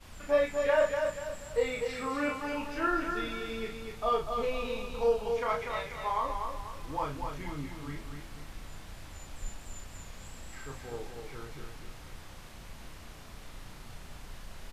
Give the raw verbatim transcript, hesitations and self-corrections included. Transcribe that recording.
Take a triple jersey of Kane, Kovalchuk, and Funk. One, two, three. Triple jersey.